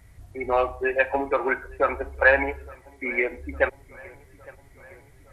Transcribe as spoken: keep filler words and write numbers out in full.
y, nos, es como una organización de premios y, y